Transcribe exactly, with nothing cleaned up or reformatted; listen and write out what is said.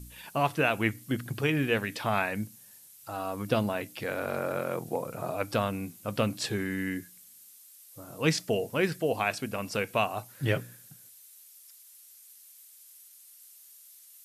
after that, we've we've completed it every time. Uh, we've done like uh, what uh, I've done. I've done two, uh, at least four, at least four heists we've done so far. Yep.